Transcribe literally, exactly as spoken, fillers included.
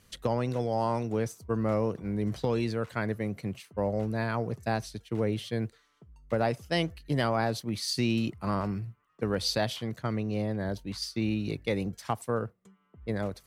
going along with remote, and the employees are kind of in control now with that situation. But I think, you know, as we see um, the recession coming in, as we see it getting tougher, you know, to